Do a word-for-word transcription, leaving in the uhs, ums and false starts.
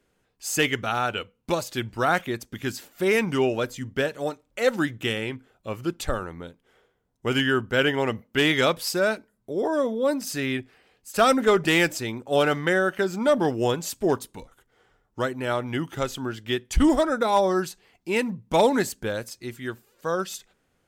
Say goodbye to busted brackets because FanDuel lets you bet on every game of the tournament. Whether you're betting on a big upset or a one seed, it's time to go dancing on America's number one sportsbook. Right now, new customers get two hundred dollars in bonus bets if your first